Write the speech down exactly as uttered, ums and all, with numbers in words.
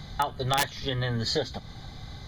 out the nitrogen in the system.